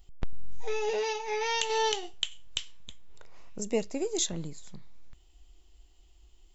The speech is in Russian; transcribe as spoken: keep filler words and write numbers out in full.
сбер ты видишь алису